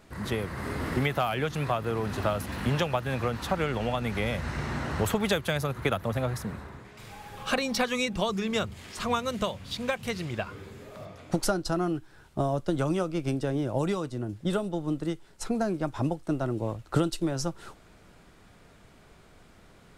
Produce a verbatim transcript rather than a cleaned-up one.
이제 이미 다 알려진 바대로 이제 다 인정받는 그런 차를 넘어가는 게 뭐 소비자 입장에서는 그게 낫다고 생각했습니다. 할인 차종이 더 늘면 상황은 더 심각해집니다. 국산차는 어떤 영역이 굉장히 어려워지는 이런 부분들이 상당히 반복된다는 것, 그런 측면에서